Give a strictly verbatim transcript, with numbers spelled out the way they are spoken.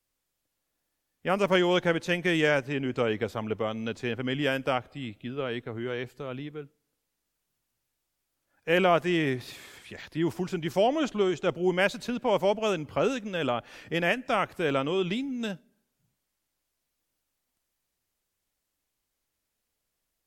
I andre perioder kan vi tænke, ja, det nytter ikke at samle børnene til en familieandagt, de gider ikke at høre efter alligevel. Eller det, ja, det er jo fuldstændig formålsløst at bruge en masse tid på at forberede en prædiken, eller en andagt, eller noget lignende.